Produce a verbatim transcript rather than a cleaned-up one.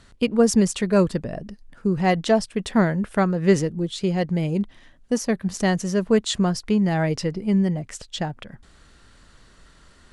It was Mister Gotobed, who had just returned from a visit which he had made, the circumstances of which must be narrated in the next chapter.